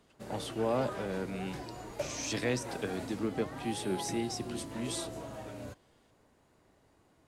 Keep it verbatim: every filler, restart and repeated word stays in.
En soi, euh, je reste euh, développeur plus euh, C, C plus plus.